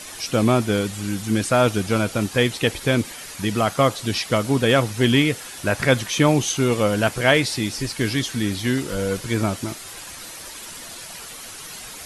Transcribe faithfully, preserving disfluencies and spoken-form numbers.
justement de, du, du message de Jonathan Toews, capitaine des Blackhawks de Chicago. D'ailleurs, vous pouvez lire la traduction sur euh, la presse et c'est ce que j'ai sous les yeux euh, présentement.